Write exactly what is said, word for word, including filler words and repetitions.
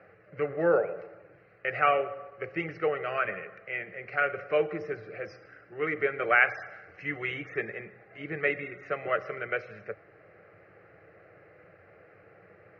the world and how the things going on in it, and, and kind of the focus has, has really been the last few weeks, and, and even maybe somewhat some of the messages that